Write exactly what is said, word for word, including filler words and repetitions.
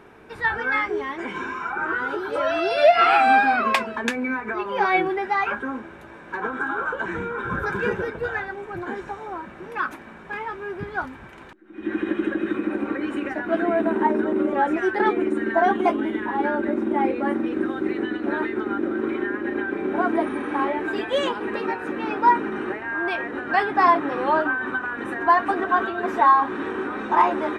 Sabi na yan. Ay, yeah! Anong ginagawa mo? Sige, ayaw mo na tayo. Ano? Sa tiyo-tiyo yun, alam mo ko, nakita ko ah. Yun na, kaya burger yun. Sa panuwa ng island nila. Tara, tara vlog din tayo, subscriber. Tara vlog din tayo. Sige, tingnan subscriber. Hindi, bago tayo ngayon. Diba pag dumating na siya, private